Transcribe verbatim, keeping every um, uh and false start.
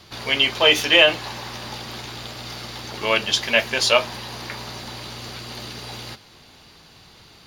When you place it in, we'll go ahead and just connect this up.